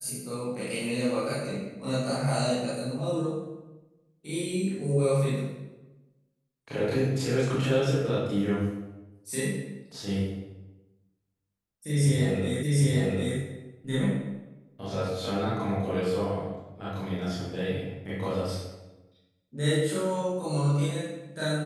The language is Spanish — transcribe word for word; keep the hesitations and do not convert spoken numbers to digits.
Pedacito pequeño de aguacate, una tajada de plátano maduro y un huevo frito. Creo que sí había escuchado ese platillo. ¿Sí? Sí. Sí, sí, es, El, es- sí, sí, es, el, es- dime. o sea, suena como curioso la combinación de, de cosas. De hecho, como no tiene tan